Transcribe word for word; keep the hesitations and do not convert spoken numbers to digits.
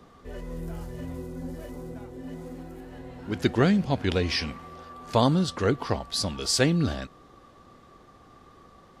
With the growing population, farmers grow crops on the same land.